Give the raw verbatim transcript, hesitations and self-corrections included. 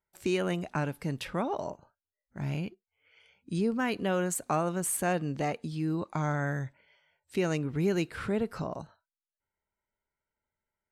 feeling out of control, right? You might notice all of a sudden that you are feeling really critical